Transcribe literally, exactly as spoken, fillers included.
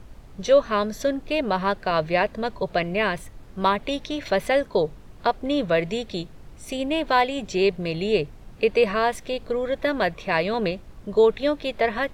जो हाम्सुन के महाकाव्यात्मक उपन्यास, माटी की फसल को, अपनी वर्दी की, सीने वाली जेब में लिए, इतिहास के क्रूरतम अध्यायों में, गोटियों की तरह